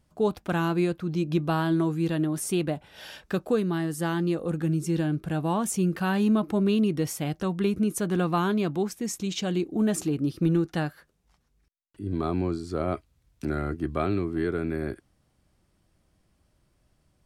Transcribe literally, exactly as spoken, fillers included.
Kot pravijo tudi gibalno ovirane osebe, kako imajo zanje organiziran prevoz in kaj ima pomeni deseta obletnica delovanja, boste slišali v naslednjih minutah. Imamo za uh, gibalno ovirane